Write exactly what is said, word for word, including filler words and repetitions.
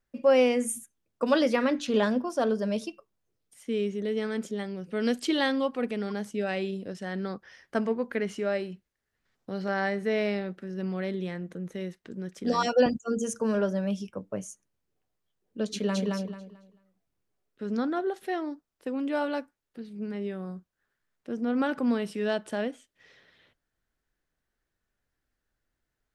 Pues, ¿cómo les llaman chilangos a los de México? Sí, sí les llaman chilangos, pero no es chilango porque no nació ahí, o sea, no, tampoco creció ahí. O sea, es de, pues, de Morelia, entonces, pues no es No chilango. habla entonces como los de México, pues, los chilangos. Pues no, no habla feo. Según yo habla, pues medio, pues normal como de ciudad, ¿sabes?